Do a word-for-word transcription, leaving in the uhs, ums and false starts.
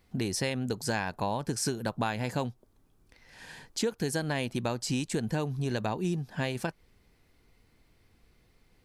để xem độc giả có thực sự đọc bài hay không. Trước thời gian này thì báo chí truyền thông như là báo in hay phát